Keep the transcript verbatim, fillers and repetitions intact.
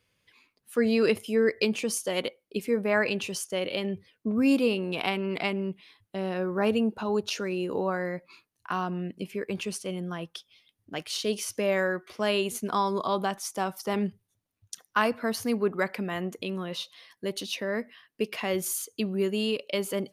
for you if you're interested, if you're very interested in reading and and uh, writing poetry, or um, if you're interested in like like Shakespeare plays and all all that stuff, then I personally would recommend English literature because it really is an